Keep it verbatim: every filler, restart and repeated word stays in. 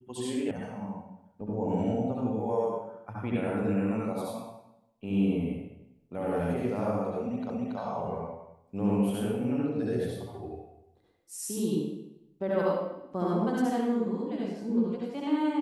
posibilidades, ¿no? Los podemos tampoco aspirar a tener una casa. Y la verdad es que está, está comunicado, ¿verdad? No, no sé, no entendés eso tampoco. Sí, pero podemos pensar en un dúplex. Un dúplex tiene